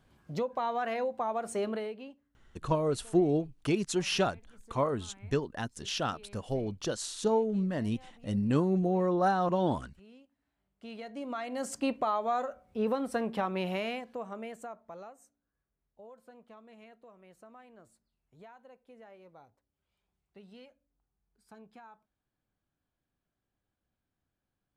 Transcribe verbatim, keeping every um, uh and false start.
जो पावर है वो पावर सेम रहेगी. The car is full, gates are shut, cars built at the shops to hold just so many and no more allowed on. कि यदि minus की power even संख्या में है तो हमेशा प्लस, और संख्या में है तो हमेशा माइनस. याद रखी जाए ये बात. तो ये संख्या आप